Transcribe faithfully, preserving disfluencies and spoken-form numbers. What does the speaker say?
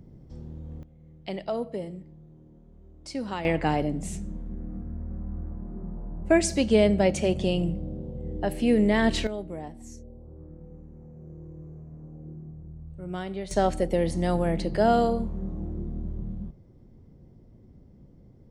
and open to higher guidance. First, begin by taking a few natural breaths. Remind yourself that there is nowhere to go,